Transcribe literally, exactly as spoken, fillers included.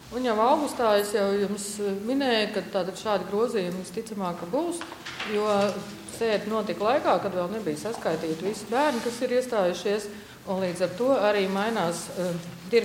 Un jau augustā es jau jums minēju, ka tātad šādi grozījumi visticamāk būs, jo sēde notika laikā, kad vēl nebija saskaitīti visi bērni, kas ir iestājušies, un līdz ar to arī mainās uh,